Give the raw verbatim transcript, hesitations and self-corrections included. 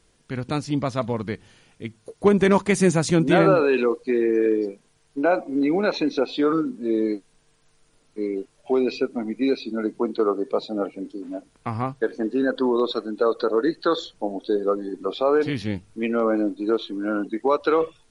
pero están sin pasaporte. Eh, cuéntenos qué sensación tienen. Nada de lo que... Na, ninguna sensación eh, eh, puede ser transmitida si no le cuento lo que pasa en Argentina. Ajá. Argentina tuvo dos atentados terroristas, como ustedes lo, lo saben, sí, sí. mil novecientos noventa y dos y mil novecientos noventa y cuatro.